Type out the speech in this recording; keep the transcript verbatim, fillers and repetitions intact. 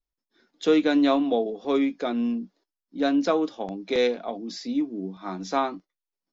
最近有無去近印洲塘嘅牛屎湖行山